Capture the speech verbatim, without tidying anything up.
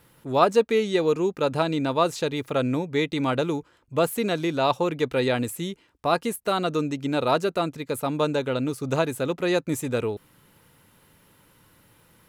ವಾಜಪೇಯಿಯವರು ಪ್ರಧಾನಿ ನವಾಜ಼್ ಷರೀಫ್ರನ್ನು ಭೇಟಿ ಮಾಡಲು ಬಸ್ಸಿನಲ್ಲಿ ಲಾಹೋರ್ಗೆ ಪ್ರಯಾಣಿಸಿ, ಪಾಕಿಸ್ತಾನದೊಂದಿಗಿನ ರಾಜತಾಂತ್ರಿಕ ಸಂಬಂಧಗಳನ್ನು ಸುಧಾರಿಸಲು ಪ್ರಯತ್ನಿಸಿದರು.